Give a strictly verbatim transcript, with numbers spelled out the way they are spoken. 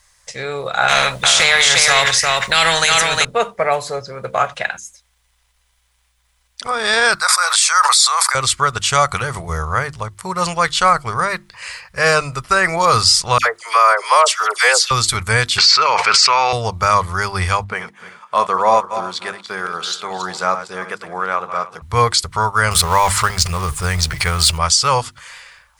to uh, uh, share, yourself, share yourself, not only not through only the book, but also through the podcast. Oh, yeah, definitely had to share myself. Got to spread the chocolate everywhere, right? Like, who doesn't like chocolate, right? And the thing was, like, my mantra, advance others to advance yourself. It's all about really helping other authors get their stories out there, get the word out about their books, the programs, their offerings, and other things, because myself,